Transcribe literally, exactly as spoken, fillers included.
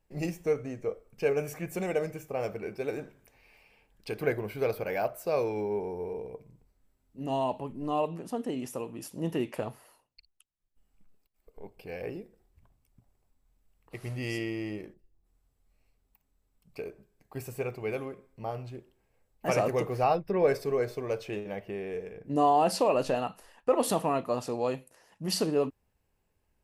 Mi hai stordito. Cioè, una descrizione veramente strana. Per... Cioè, la- cioè, tu l'hai conosciuta la sua ragazza o... No, po- no, l'ho- solamente di vista l'ho visto, niente di che. Ok. E Sì. quindi... Cioè, questa sera tu vai da lui, mangi, farete Esatto. qualcos'altro o è solo, è solo la cena che... No, è solo la cena. Però possiamo fare una cosa se vuoi. Visto che ti do